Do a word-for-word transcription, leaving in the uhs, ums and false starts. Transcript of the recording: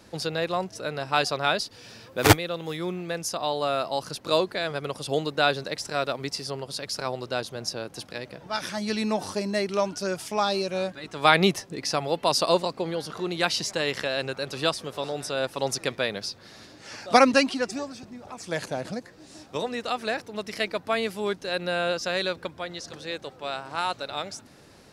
Ons in Nederland en uh, huis aan huis. We hebben meer dan een miljoen mensen al, uh, al gesproken en we hebben nog eens honderdduizend extra. De ambitie is om nog eens extra honderdduizend mensen te spreken. Waar gaan jullie nog in Nederland uh, flyeren? Weten waar niet. Ik zou maar oppassen. Overal kom je onze groene jasjes tegen en het enthousiasme van onze, van onze campaigners. Waarom denk je dat Wilders het nu aflegt eigenlijk? Waarom hij het aflegt? Omdat hij geen campagne voert en uh, zijn hele campagne is gebaseerd op uh, haat en angst.